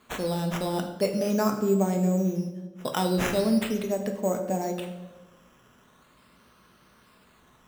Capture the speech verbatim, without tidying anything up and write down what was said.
to Lancelot. That may not be by no means, for I was so entreated at the court that I